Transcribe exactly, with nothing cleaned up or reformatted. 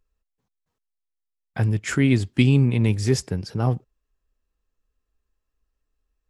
And the tree has been in existence, and I've